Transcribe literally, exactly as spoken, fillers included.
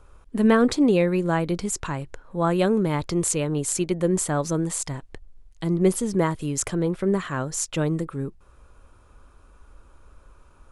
The mountaineer relighted his pipe, while young Matt and Sammy seated themselves on the step, and Missus Matthews, coming from the house, joined the group.